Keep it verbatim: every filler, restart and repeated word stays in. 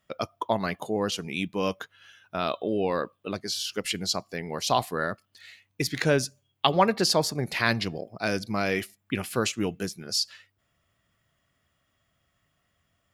an online course or an ebook uh, or like a subscription to something or software, is because I wanted to sell something tangible as my, you know, first real business.